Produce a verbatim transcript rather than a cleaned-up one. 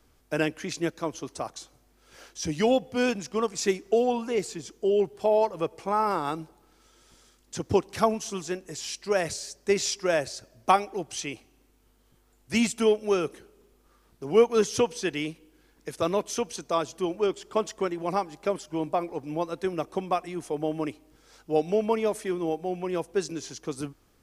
and increasing your council tax. So your burden's going to be, see, all this is all part of a plan to put councils into stress, distress, bankruptcy. These don't work. They work with a subsidy. If they're not subsidised, don't work. So consequently, what happens is councils go bankrupt, and what they're doing, they come back to you for more money. They want more money off you, and they want more money off businesses, because